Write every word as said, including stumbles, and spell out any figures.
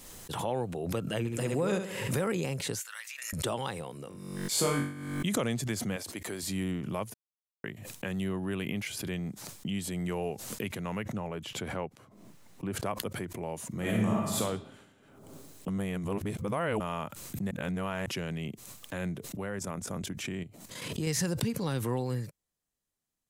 horrible, but they, they were very anxious that I didn't die on them. So you got into this mess because you loved the industry and you were really interested in using your economic knowledge to help lift up the people of Myanmar. So me and Myanmar journey, and where is Aung San Suu Kyi? Yeah, so the people overall